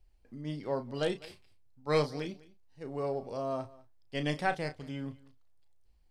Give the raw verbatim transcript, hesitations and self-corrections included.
me or Blake Brosley will uh, get in contact with you